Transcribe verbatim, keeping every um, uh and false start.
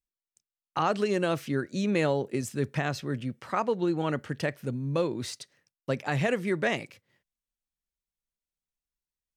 oddly enough, your email is the password you probably want to protect the most, like ahead of your bank.